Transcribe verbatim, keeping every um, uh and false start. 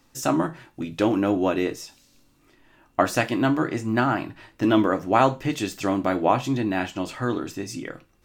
summer, we don't know what is. Our second number is nine, the number of wild pitches thrown by Washington Nationals hurlers this year.